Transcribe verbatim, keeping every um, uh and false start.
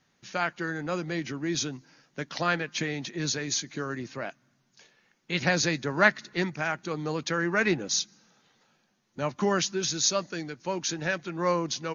factor and another major reason that climate change is a security threat. It has a direct impact on military readiness. Now, of course, this is something that folks in Hampton Roads know